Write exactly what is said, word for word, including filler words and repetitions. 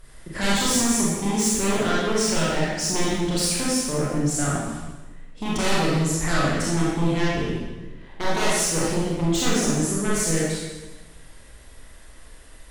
The consciousness of these three obvious drawbacks made him distrustful of himself. He doubted his power to make me happy, and guessed that he had been chosen as the wizard.